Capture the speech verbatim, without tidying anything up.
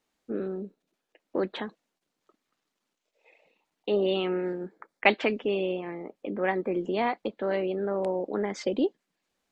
Mm, pucha. Em, Cacha que eh, durante el día estuve viendo una serie